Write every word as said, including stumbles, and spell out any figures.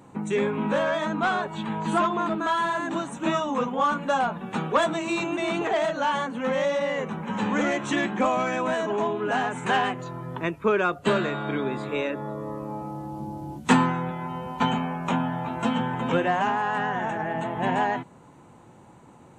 Didn't very much, so my mind was filled with wonder when the evening headlines read, Richard Cory went home last night and put a bullet through his head. But I